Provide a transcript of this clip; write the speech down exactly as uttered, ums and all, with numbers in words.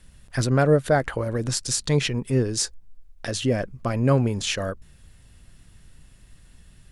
As a matter of fact, however, this distinction is, as yet, by no means sharp.